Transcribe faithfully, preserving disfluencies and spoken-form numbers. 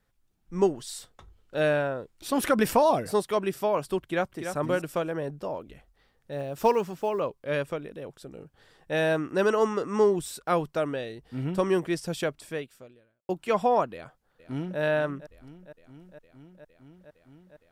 Mos. Eh, som ska bli far. Som ska bli far. Stort grattis. grattis. Han började följa mig idag. Eh, follow for follow. Eh, följer det också nu. Eh, nej men om Mos outar mig. Mm-hmm. Tom Ljungqvist har köpt fake-följare. Och jag har det. Mm. Eh,